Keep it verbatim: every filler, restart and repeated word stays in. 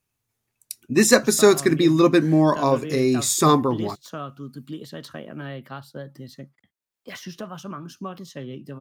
This episode's going to be a little bit more of a somber one. Så du, det bliver så i træerne og i græsset af det ting. Jeg synes, der var så mange små detaljer i. Det var